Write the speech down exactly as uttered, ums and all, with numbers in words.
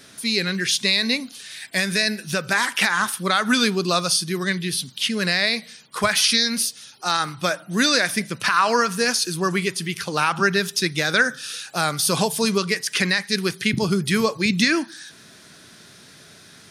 and understanding. And then the back half, what I really would love us to do, we're going to do some Q and A, questions. Um, but really, I think the power of this is where we get to be collaborative together. Um, so hopefully we'll get connected with people who do what we do,